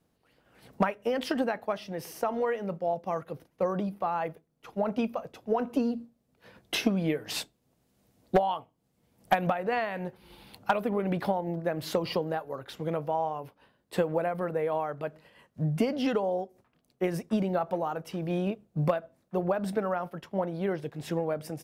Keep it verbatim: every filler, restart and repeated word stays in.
My answer to that question is somewhere in the ballpark of thirty-five, twenty-five, twenty-two years. Long. And by then, I don't think we're gonna be calling them social networks. We're gonna evolve to whatever they are. But digital is eating up a lot of T V, but the web's been around for twenty years, the consumer web, since